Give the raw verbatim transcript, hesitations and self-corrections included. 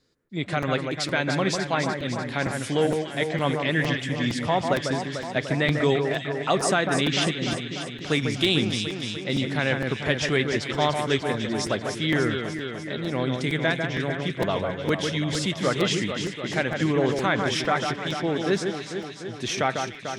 you kind, kind of like, like expand the money supply and, and kind of flow economic energy to these complexes that can then go outside the nation and play these games, and you kind of perpetuate this conflict and this like fear, and you know you take advantage of your own people that way, which you see throughout history. You kind of do it all the time, distract your people with this, distract